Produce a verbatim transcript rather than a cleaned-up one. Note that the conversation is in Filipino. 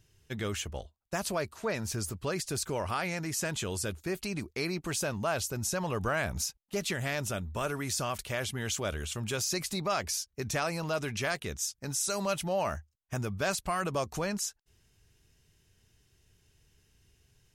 negotiable. That's why Quince is the place to score high-end essentials at fifty to eighty percent less than similar brands. Get your hands on buttery soft cashmere sweaters from just sixty bucks, Italian leather jackets, and so much more. And the best part about Quince?